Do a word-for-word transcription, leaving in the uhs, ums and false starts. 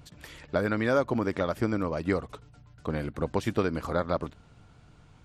la denominada como Declaración de Nueva York, con el propósito de mejorar la protección